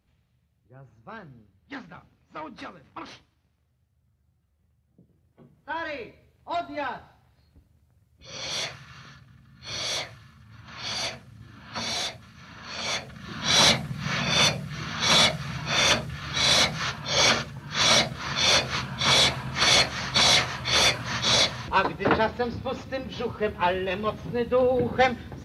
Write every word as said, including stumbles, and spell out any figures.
Я з вами. Jazda! Za oddziałem! Marsz! Stary! Odjazd! A gdy czasem z pustym brzuchem, ale mocny duchem,